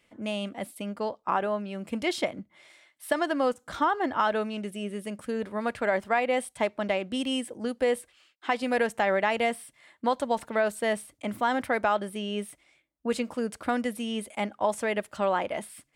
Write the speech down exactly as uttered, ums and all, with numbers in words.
name a single autoimmune condition. Some of the most common autoimmune diseases include rheumatoid arthritis, type one diabetes, lupus, Hashimoto's thyroiditis, multiple sclerosis, inflammatory bowel disease, which includes Crohn's disease, and ulcerative colitis.